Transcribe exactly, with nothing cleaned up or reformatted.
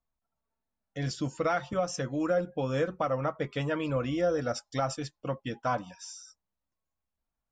El sufragio asegura el poder para una pequeña minoría de las clases propietarias.